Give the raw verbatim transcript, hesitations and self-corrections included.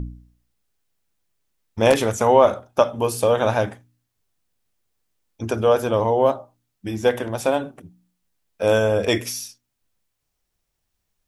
ماشي، بس هو طب بص اقول لك على حاجه. انت دلوقتي لو هو بيذاكر مثلا آه اكس،